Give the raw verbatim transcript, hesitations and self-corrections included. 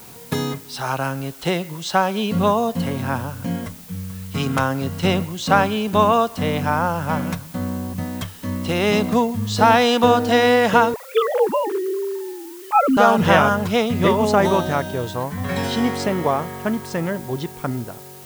사랑의 태구 사이버 대학, 희망의 태구 사이버 대학, 태구 사이버 대학 다음 대학, 태구 사이버 대학교에서 신입생과 현입생을 모집합니다.